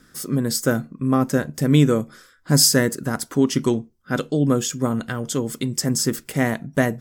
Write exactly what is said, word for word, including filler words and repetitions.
Minister Marta Temido has said that Portugal had almost run out of intensive care beds